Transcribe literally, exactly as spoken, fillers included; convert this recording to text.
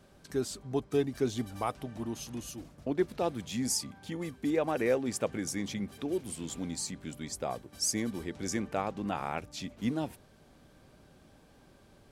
Botânicas de Mato Grosso do Sul. O deputado disse que o ipê amarelo está presente em todos os municípios do estado, sendo representado na arte e na